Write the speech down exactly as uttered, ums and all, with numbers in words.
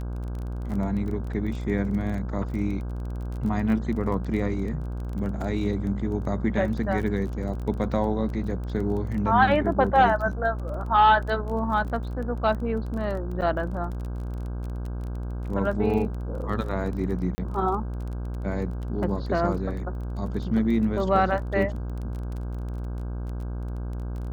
Adani group के भी share में काफ़ी माइनर सी बढ़ोतरी आई है, बट आई है क्योंकि वो काफ़ी टाइम से अच्छा गिर गए थे। आपको पता होगा कि जब से वो हाँ हिंडनबर्ग ये तो रिपोर्ट पता आई है थी। मतलब हाँ जब वो हाँ तब से तो काफी उसमें जा रहा था तो पर अब वो अभी बढ़ रहा है धीरे धीरे, हाँ शायद वो वापस अच्छा आ जाए। मतलब आप इसमें भी इन्वेस्ट कर दोबारा सकते से हो।